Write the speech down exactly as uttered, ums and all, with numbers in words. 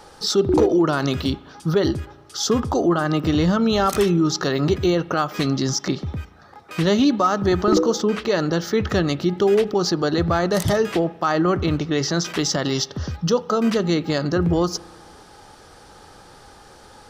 Suit को उड़ाने की। वेल सूट को उड़ाने के लिए हम यहाँ पे यूज़ करेंगे एयरक्राफ्ट इंजन्स की। रही बात वेपन्स को सूट के अंदर फिट करने की, तो वो पॉसिबल है by the help of pilot integration specialist, जो कम जगह के अंदर बहुत